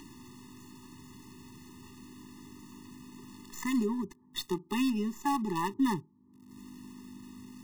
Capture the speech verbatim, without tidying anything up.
Салют, чтоб появился обратно.